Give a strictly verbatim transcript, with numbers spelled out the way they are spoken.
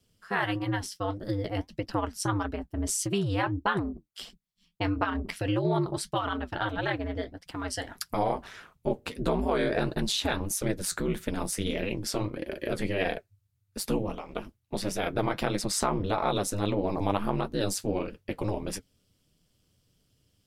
Skäringen Asphalt i ett betalt samarbete med Svea Bank. En bank för lån och sparande för alla lägen i livet, kan man ju säga. Ja, och de har ju en, en tjänst som heter skuldfinansiering som jag tycker är strålande, måste jag säga. Där man kan liksom samla alla sina lån om man har hamnat i en svår ekonomisk